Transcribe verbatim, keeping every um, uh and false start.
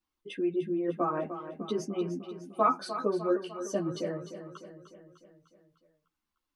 treated nearby, which is named Fox Covert Cemetery.